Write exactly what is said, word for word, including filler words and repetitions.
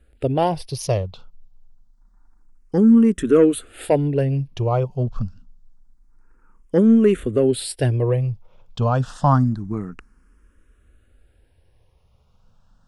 The Master said, "Only to those fumbling do I open. Only for those stammering do I find the word."